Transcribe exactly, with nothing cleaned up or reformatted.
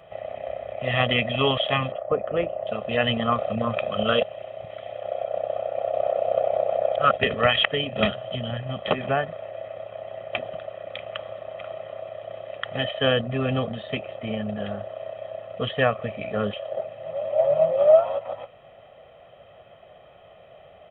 Hear how the exhaust sounds quickly, so I'll be adding an aftermarket one later. A bit raspy, but you know, not too bad. Let's uh, do a zero to sixty and uh, we'll see how quick it goes.